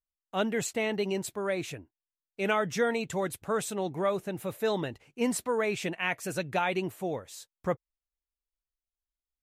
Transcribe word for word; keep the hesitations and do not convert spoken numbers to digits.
Understanding inspiration. In our journey towards personal growth and fulfillment, inspiration acts as a guiding force,